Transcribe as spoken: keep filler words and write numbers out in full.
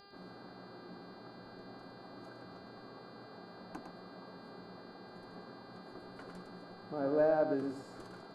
My lab is